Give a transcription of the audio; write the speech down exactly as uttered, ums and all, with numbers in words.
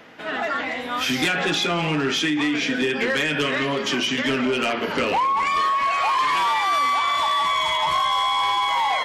She got this song on her C D she did. The band don't know it, so she's going to do it a cappella.